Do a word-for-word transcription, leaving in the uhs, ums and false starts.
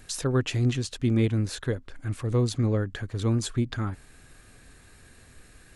There were changes to be made in the script, and for those Millard took his own sweet time.